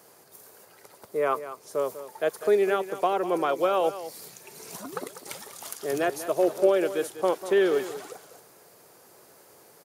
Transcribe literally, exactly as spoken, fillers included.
Yeah, so that's cleaning out the bottom of my well. And that's the whole point of this pump too, is